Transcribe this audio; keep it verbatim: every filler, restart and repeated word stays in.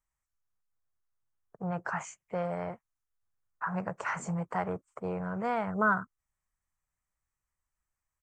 寝かして歯磨き始めたりっていうので、まあ